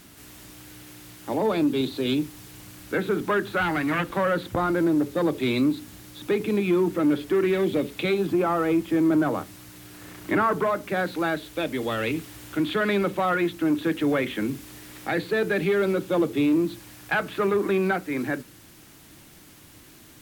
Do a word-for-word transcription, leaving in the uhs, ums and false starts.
Hello, N B C. This is Bert Salin, your correspondent in the Philippines, speaking to you from the studios of K Z R H in Manila. In our broadcast last February concerning the Far Eastern situation, I said that here in the Philippines, absolutely nothing had